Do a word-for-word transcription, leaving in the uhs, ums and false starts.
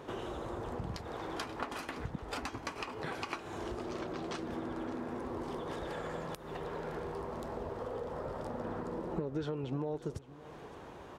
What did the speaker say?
Well, this one is malted.